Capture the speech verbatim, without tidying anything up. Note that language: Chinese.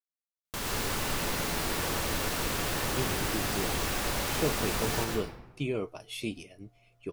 英语著作《社会东方论》第二版序言有